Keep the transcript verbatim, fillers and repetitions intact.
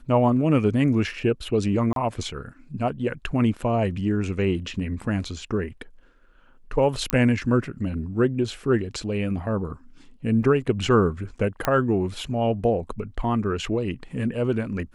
Now, on one of the English ships was a young officer, not yet twenty-five years of age, named Francis Drake. Twelve Spanish merchantmen rigged as frigates lay in the harbor, and Drake observed that cargo of small bulk but ponderous weight, and evidently